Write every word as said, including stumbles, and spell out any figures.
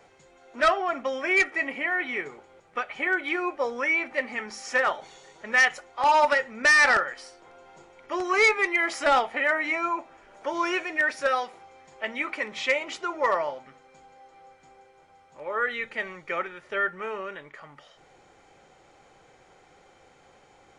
No one believed in Hiryu, but Hiryu believed in himself, and that's all that matters. Believe in yourself, Hiryu! Believe in yourself, and you can change the world. Or you can go to the third moon and compl-